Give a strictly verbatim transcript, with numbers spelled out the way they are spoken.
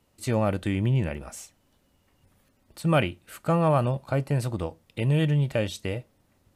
必要があるという意味になります。つまり、負荷側の回転速度 エヌエル に対して